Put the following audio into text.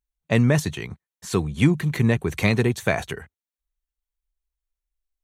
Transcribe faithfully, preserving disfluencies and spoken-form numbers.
and messaging so you can connect with candidates faster.